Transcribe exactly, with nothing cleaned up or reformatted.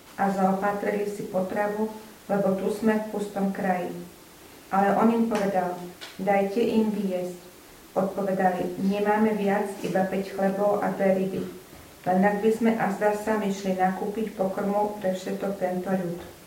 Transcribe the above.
a zaopatrili si potravu, lebo tu sme v pustom kraji. Ale on im povedal, dajte im vyjesť. Odpovedali, nemáme viac, iba päť chlebov a dve ryby. Len ak by sme azda sami šli nakúpiť pokrmu pre všetok tento ľud.